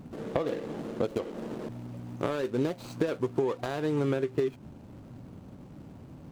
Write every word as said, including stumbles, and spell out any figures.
Okay, let's go. Alright, the next step before adding the medication